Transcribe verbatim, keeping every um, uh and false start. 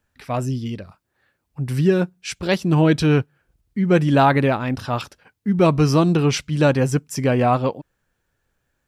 quasi jeder. Und wir sprechen heute über die Lage der Eintracht, über besondere Spieler der siebziger Jahre.